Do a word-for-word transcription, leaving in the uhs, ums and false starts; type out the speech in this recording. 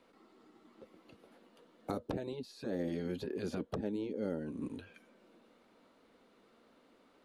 A penny saved is a penny earned.